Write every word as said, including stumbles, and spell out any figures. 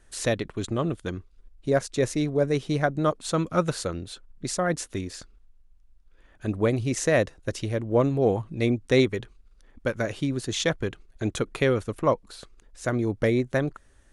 said it was none of them. He asked Jesse whether he had not some other sons besides these. And when he said that he had one more named David, but that he was a shepherd and took care of the flocks, Samuel bade them